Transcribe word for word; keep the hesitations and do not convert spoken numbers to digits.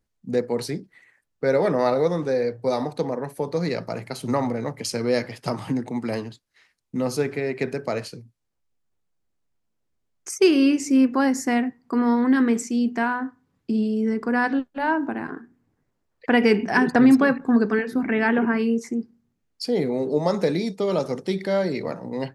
de por sí. Pero bueno, algo donde podamos tomarnos fotos y aparezca su nombre, ¿no? Que se vea que estamos en el cumpleaños. No sé qué, qué te parece. Sí, sí, puede ser como una mesita y decorarla para, para que Sí, ah, sí, también puede sí. como que poner sus regalos ahí, sí. Sí, un, un mantelito, la tortica y bueno, un